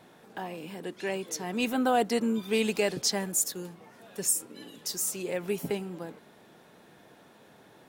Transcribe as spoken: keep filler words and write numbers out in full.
I had a great time, even though I didn't really get a chance to this, to see everything, but